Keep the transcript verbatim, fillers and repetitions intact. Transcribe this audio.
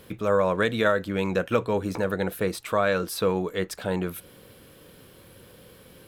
People are already arguing that, look, oh, he's never going to face trial, so it's kind of